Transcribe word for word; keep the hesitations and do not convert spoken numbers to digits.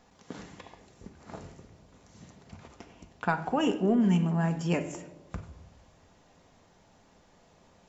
Какой умный молодец!